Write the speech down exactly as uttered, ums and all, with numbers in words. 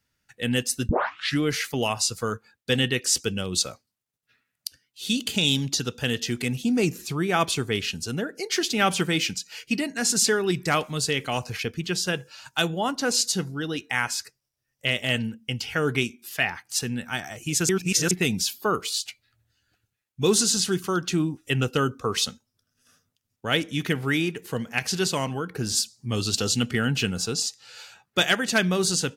and it's the Jewish philosopher Benedict Spinoza. He came to the Pentateuch and he made three observations, and they're interesting observations. He didn't necessarily doubt Mosaic authorship. He just said, I want us to really ask and, and interrogate facts. And I, he says these things. First, Moses is referred to in the third person, right? You can read from Exodus onward because Moses doesn't appear in Genesis. But every time Moses